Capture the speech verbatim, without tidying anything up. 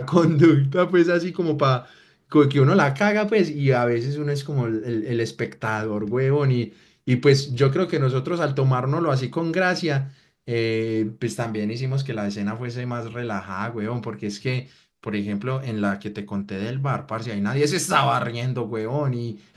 conducta, pues así como para que uno la caga, pues, y a veces uno es como el, el- el espectador, huevón, y, y pues yo creo que nosotros al tomárnoslo así con gracia, eh, pues también hicimos que la escena fuese más relajada, huevón, porque es que, por ejemplo, en la que te conté del bar, parce, ahí nadie se estaba riendo, huevón, y